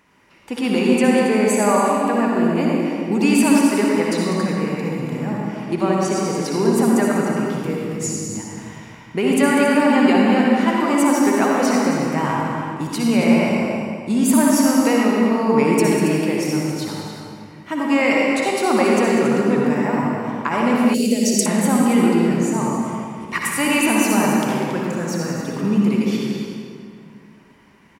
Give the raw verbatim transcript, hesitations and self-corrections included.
특히 메이저리그에서 활동하고 있는 우리 선수들의 활약 주목하게 되는데요. 이번 시즌에서 좋은 성적 거두기 기대되겠습니다. 메이저리그 하면 몇몇 한국의 선수들 떠오르실 겁니다. 이 중에 이 선수 빼놓고 메이저리그 얘기할 수는 없죠. 한국의 최초 메이저리그 누굴까요? 아이엠에프 당시 전성기를 누리면서 박세리 선수와 함께 골프 선수와 함께 국민들에게